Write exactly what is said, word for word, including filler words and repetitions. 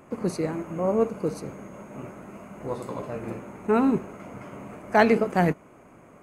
खुशी बहुत खुशी हाँ काली कथा है।